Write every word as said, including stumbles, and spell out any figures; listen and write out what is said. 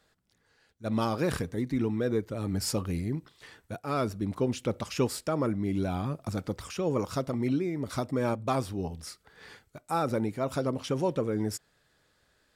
למערכת, הייתי לומד את המסרים, ואז במקום שאתה תחשוב סתם על מילה, אז אתה תחשוב על אחת המילים, אחת מה-buzzwords. ואז אני אקרא לך את המחשבות, אבל אני